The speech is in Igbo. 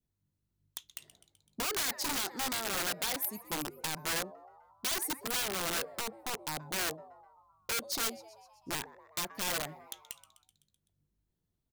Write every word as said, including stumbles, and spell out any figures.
Munachi na nna nwere baisikụl abụọ. Baisikụl a nwere ụkwụ abụọ, oche na aka ya.